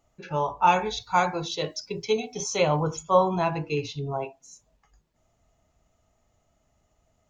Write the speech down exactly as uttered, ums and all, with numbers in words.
April, Irish cargo ships continued to sail with full navigation lights.